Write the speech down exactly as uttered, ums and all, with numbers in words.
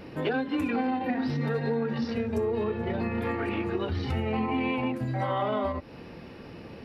Я делюсь с тобой сегодня, пригласив нас.